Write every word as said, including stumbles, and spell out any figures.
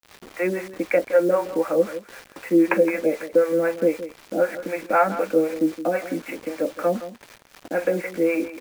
do this to get your local host to tell you about Storm I P. Now this can be found by going to I P chicken dot com, and basically